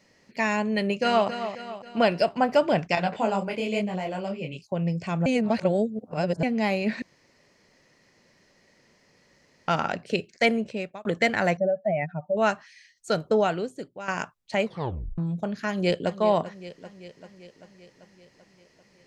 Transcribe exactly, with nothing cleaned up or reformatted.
กันอันนี้ก็เหมือนกับมันก็เหมือนกันนะพอเราไม่ได้เล่นอะไรแล้วเราเห็นอีกคนหนึ่งทำ เราโอ้โฮว่าแบบยังไง อ่าเคเต้น K-pop หรือเต้นอะไรก็แล้วแต่อะค่ะเพราะว่าส่วนตัวรู้สึกว่าใช้ความค่อนข้างเยอะแล้วก็